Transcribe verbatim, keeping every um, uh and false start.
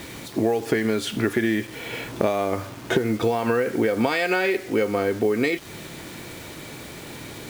world famous graffiti uh, conglomerate. We have Maya Knight, we have my boy Nate.